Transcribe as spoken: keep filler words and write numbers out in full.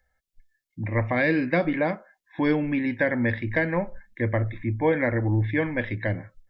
Rafael Dávila fue un militar mexicano que participó en la Revolución mexicana.